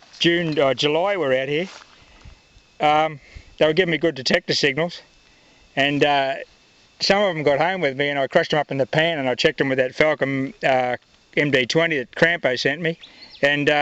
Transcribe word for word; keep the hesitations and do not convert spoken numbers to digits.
June or July we're out here. Um, they were giving me good detector signals, and uh, some of them got home with me, and I crushed them up in the pan, and I checked them with that Falcon uh, M D twenty that Crampo sent me, and uh,